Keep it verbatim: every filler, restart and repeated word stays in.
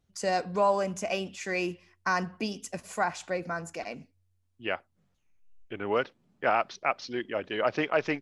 to roll into Aintree and beat a fresh Brave Man's game? Yeah. In a word? Yeah, ab- absolutely I do. I think I think